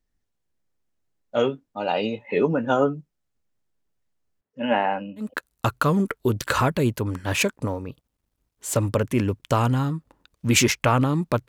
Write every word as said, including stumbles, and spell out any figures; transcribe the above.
Ừ, họ lại hiểu mình hơn. Nên là account उद्घाटयितुं न शक्नोमि। सम्प्रति लुप्तानां विशिष्टानां पत्राणां